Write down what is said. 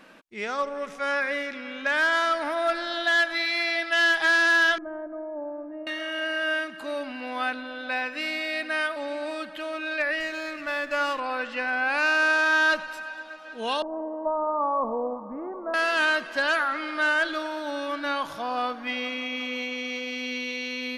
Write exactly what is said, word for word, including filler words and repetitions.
يرفع الله الذين آمنوا منكم والذين أوتوا العلم درجات والله بما تعملون خبير.